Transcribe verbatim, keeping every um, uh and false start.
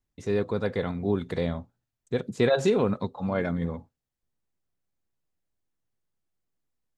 y se dio cuenta que era un ghoul, creo. ¿Si era si era así o, no? ¿O cómo era, amigo?